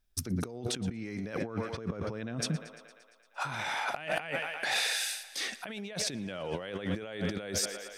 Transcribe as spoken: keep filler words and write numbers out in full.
Is the goal to be a network play-by-play announcer? I, I, I mean, yes and no, right? Like, did I did I